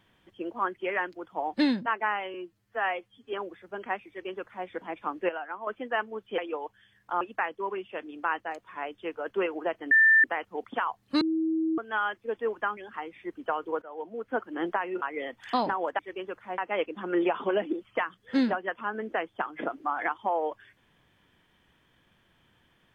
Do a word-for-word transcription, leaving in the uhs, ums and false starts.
情况截然不同。嗯，大概在七点五十分开始，这边就开始排长队了。然后现在目前有呃一百多位选民吧，在排这个队伍，在等待投票。嗯，呢，这个队伍当中还是比较多的，我目测可能大约百人。哦，那我在这边就开大概也跟他们聊了一下，嗯，了解他们在想什么，然后。